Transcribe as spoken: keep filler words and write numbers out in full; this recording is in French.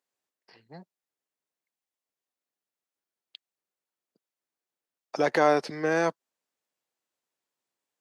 اهم. La carte mère.